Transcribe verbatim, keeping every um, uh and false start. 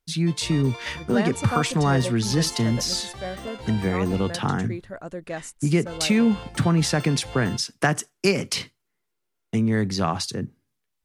you to really get personalized resistance in very little time. You get two twenty-second sprints. That's it. And you're exhausted.